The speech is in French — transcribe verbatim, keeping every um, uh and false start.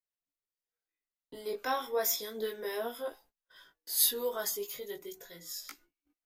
Les paroissiens demeurent sourds à ces cris de détresse.